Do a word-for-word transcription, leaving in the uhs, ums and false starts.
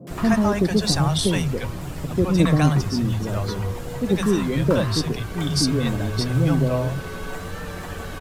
看到一个就想要睡一个。我听了刚刚的解释，你也知道说，这个字原本是给异性恋男生用的哦。